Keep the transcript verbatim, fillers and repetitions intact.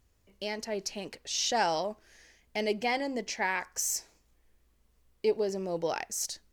anti-tank shell. And again in the tracks, it was immobilized.